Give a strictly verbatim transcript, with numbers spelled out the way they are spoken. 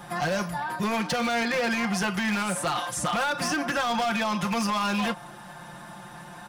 Hələ bunu köməkli eləyib bizə bir növ. Sağ ol, sağ ol. Mənə bizim bir dənə varyantımız var indi.